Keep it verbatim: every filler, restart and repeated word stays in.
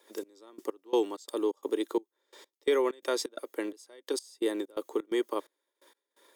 د نظام پر دوو مسألو خبرې کوو. تېره اونۍ تاسې د اپنډیسایټس یعنې د کولمې په